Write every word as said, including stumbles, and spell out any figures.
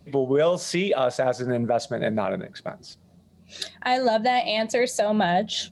People will see us as an investment and not an expense. I love that answer so much.